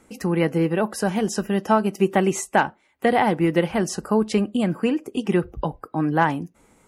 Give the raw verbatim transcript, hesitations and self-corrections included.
Victoria driver också hälsoföretaget Vitalista, där det erbjuder hälsocoaching enskilt, i grupp och online.